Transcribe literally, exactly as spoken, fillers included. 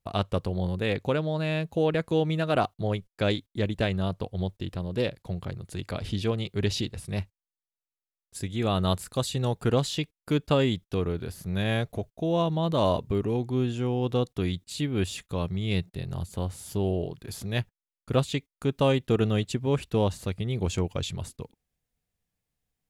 あったと思うので、これもね攻略を見ながらもう一回やりたいなと思っていたので、今回の追加非常に嬉しいですね。次は懐かしのクラシックタイトルですね。ここはまだブログ上だと一部しか見えてなさそうですね。クラシックタイトルの一部を一足先にご紹介しますと、